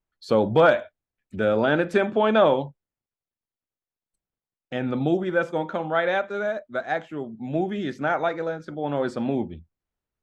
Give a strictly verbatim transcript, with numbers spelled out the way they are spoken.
So, but the Atlanta ten point oh and the movie that's going to come right after that, the actual movie, it's not like Atlanta ten point oh, it's a movie.